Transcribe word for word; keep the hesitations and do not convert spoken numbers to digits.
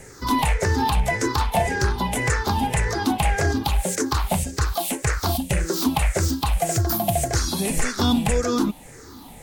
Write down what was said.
رفیقم برو